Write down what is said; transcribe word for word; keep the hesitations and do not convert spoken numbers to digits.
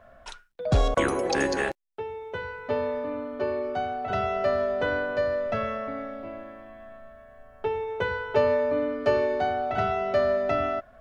You did it.